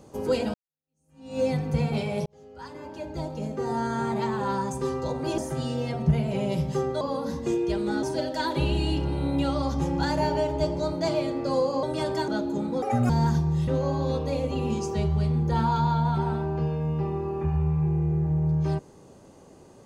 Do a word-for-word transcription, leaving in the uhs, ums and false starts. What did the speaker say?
Fueron suficientes para que te quedaras conmigo siempre. No te amas el cariño para verte contento. Me alcanzaba como no te diste cuenta.